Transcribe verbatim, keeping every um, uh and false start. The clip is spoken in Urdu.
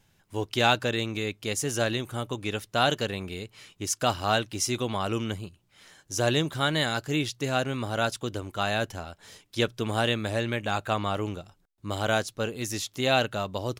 وہ کیا کریں گے، کیسے ظالم خان کو گرفتار کریں گے، اس کا حال کسی کو معلوم نہیں۔ ظالم خان نے آخری اشتہار میں مہاراج کو دھمکایا تھا کہ اب تمہارے محل میں ڈاکہ ماروں گا۔ مہاراج پر اس اشتہار کا بہت